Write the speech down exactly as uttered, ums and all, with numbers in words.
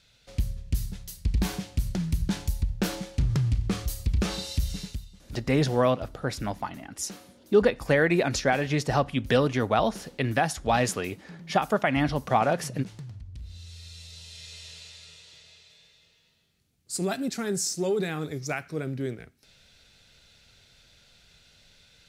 Today's world of personal finance. You'll get clarity on strategies to help you build your wealth, invest wisely, shop for financial products, and... So let me try and slow down exactly what I'm doing there.